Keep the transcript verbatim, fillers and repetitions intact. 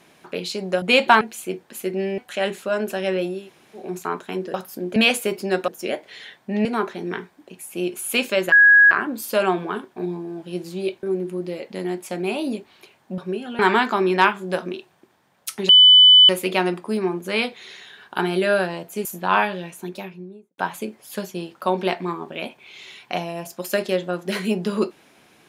empêcher de dépendre. C'est très le fun de se réveiller. On s'entraîne d'opportunité. Mais c'est une opportunité d'entraînement. C'est faisable, selon moi. On réduit au niveau de, de notre sommeil. Dormir, là. Normalement, combien d'heures vous dormez? Je, je sais qu'il y en a beaucoup, ils vont dire ah, mais là, tu sais, six heures, cinq heures trente, c'est pas assez. Ça, c'est complètement vrai. Euh, c'est pour ça que je vais vous donner d'autres